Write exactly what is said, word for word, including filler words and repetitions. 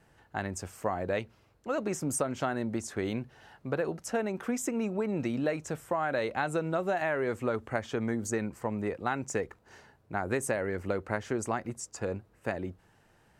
and into Friday. Well, there'll be some sunshine in between, but it will turn increasingly windy later Friday as another area of low pressure moves in from the Atlantic. Now, this area of low pressure is likely to turn fairly